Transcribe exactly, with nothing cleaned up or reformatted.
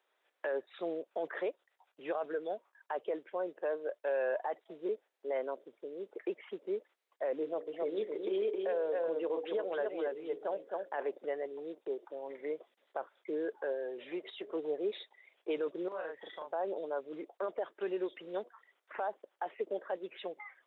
euh, sont ancrés durablement, à quel point ils peuvent euh, attiser la haine antisémite, exciter euh, les antisémites et euh, conduire au pire. On l'a vu il y a huit ans avec Ilan Halimi qui a été enlevé parce que euh, juif supposé riche. Et donc nous, à cette campagne, on a voulu interpeller l'opinion face à ces contradictions.